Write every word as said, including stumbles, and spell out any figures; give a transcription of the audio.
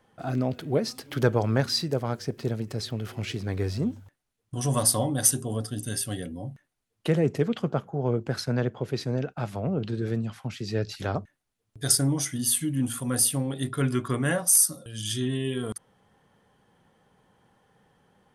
à Nantes-Ouest. Tout d'abord, merci d'avoir accepté l'invitation de Franchise Magazine. Bonjour Vincent, merci pour votre invitation également. Quel a été votre parcours personnel et professionnel avant de devenir franchisé Attila ? Personnellement, je suis issu d'une formation école de commerce. J'ai